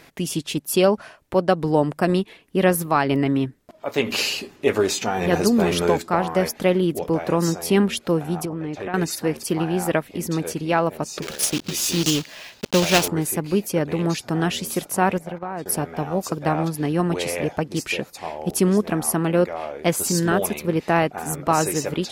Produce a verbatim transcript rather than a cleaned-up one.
тысячи тел под обломками и развалинами. Я думаю, что каждый австралиец был тронут тем, что видел на экранах своих телевизоров из материалов о Турции и Сирии. Это ужасное событие. Я думаю, что наши сердца разрываются от того, когда мы узнаем о числе погибших. Этим утром самолет эс семнадцать вылетает с базы в Ричмонде.